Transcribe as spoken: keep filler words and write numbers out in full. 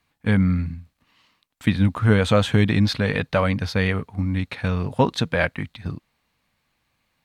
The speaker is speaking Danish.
Øhm, fordi nu hører jeg så også høre et indslag, at der var en, der sagde, at hun ikke havde råd til bæredygtighed.